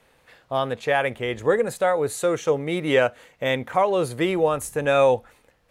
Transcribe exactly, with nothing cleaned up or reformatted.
On the chatting cage, we're going to start with social media, and Carlos V wants to know,